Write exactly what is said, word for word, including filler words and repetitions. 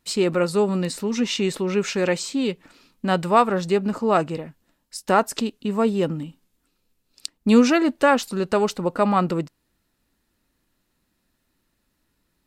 все образованные служащие и служившие России на два враждебных лагеря – статский и военный. Неужели та, что для того, чтобы командовать